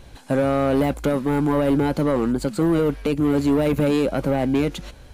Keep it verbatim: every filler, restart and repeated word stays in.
र ल्यापटपमा मोबाइलमा अथवा भन्न सक्छौँ यो टेक्नोलोजी वाइफाई अथवा नेट